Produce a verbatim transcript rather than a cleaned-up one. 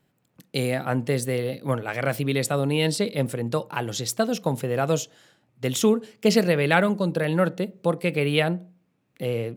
eh, antes de bueno, la Guerra Civil estadounidense, enfrentó a los Estados Confederados del Sur, que se rebelaron contra el norte porque querían eh,